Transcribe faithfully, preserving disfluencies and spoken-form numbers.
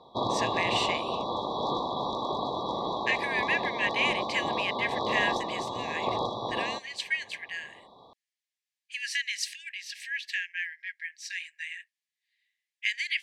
So is she. I can remember my daddy telling me at different times in his life that all his friends were dying. He was in his forties the first time I remember him saying that. And then at